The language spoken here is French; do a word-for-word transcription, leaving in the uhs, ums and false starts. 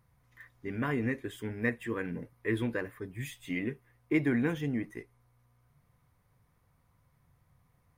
Les marionnettes le sont naturellement, elles ont à la fois du style et de l'ingénuité.